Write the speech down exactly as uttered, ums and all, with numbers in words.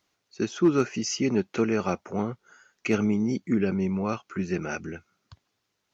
Ce sous-officier ne toléra point qu'Herminie eût la mémoire plus aimable.